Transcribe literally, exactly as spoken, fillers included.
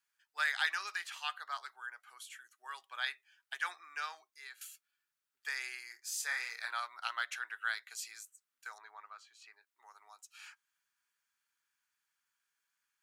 Like, I know that they talk about, like, we're in a post-truth world, but I, I don't know if they say, and um, I might turn to Greg because he's the only one of us who's seen it more than once.